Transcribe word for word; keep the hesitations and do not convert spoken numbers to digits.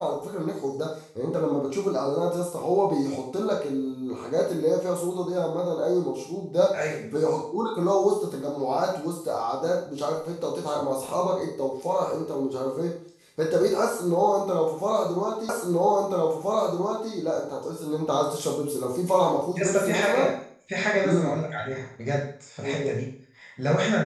على فكره نجحوا في ده. يعني انت لما بتشوف الاعلانات يا اسطى هو بيحط لك الحاجات اللي هي فيها صودا دي عامه، اي مشروب ده ايوه. بيحطوا لك اللي هو وسط تجمعات، وسط قعدات، مش عارف انت وتضحك مع اصحابك، انت وفرح انت ومش عارف ايه. فانت بقيت حاسس ان هو انت لو في فرح دلوقتي حاسس ان هو انت لو في فرح دلوقتي لا انت هتحس ان انت عايز تشرب بيبسي. لو في فرح ما فيهوش يا اسطى بيبسي في مثلا. حاجه في حاجه لازم اقول لك عليها بجد في الحته دي. لو احنا